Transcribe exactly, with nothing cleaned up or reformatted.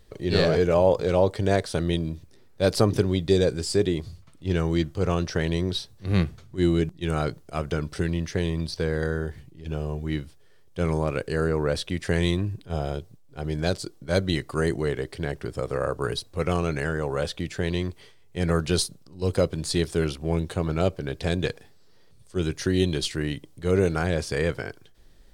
You know, yeah. it all it all connects. I mean, that's something we did at the city. You know, we'd put on trainings. Mm-hmm. We would, you know, I've, I've done pruning trainings there. You know, we've done a lot of aerial rescue training. Uh, I mean, that's that'd be a great way to connect with other arborists. Put on an aerial rescue training, and or just look up and see if there's one coming up and attend it. For the tree industry, go to an I S A event.